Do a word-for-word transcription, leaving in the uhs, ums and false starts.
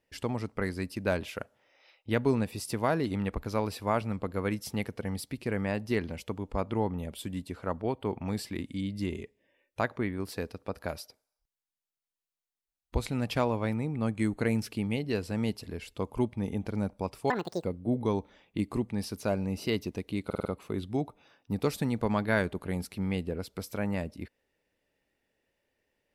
Что может произойти дальше? Я был на фестивале, и мне показалось важным поговорить с некоторыми спикерами отдельно, чтобы подробнее обсудить их работу, мысли и идеи. Так появился этот подкаст. После начала войны многие украинские медиа заметили, что крупные интернет-платформы, такие как Google, и крупные социальные сети, такие как Facebook, не то что не помогают украинским медиа распространять их